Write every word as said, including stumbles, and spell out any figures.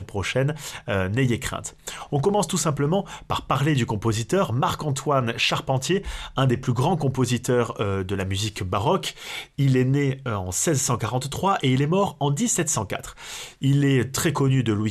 prochaine, euh, n'ayez crainte. On commence tout simplement par parler du compositeur Marc-Antoine Charpentier, un des plus grands compositeurs euh, de la musique baroque. Il est né euh, en seize cent quarante-trois et il est mort en dix-sept cent quatre. Il est très connu de Louis